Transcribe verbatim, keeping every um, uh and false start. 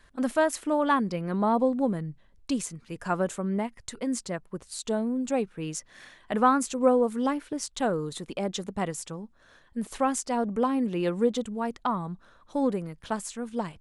On the first floor landing, a marble woman, decently covered from neck to instep with stone draperies, advanced a row of lifeless toes to the edge of the pedestal, and thrust out blindly a rigid white arm holding a cluster of light.